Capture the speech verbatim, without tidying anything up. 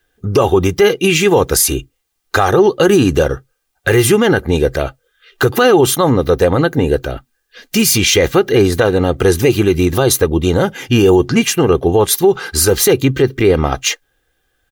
Доходите и живота си. Карл Рийдър. Резюме на книгата. Каква е основната тема на книгата? Ти си шефът е издадена през две хиляди и двадесета година и е отлично ръководство за всеки предприемач.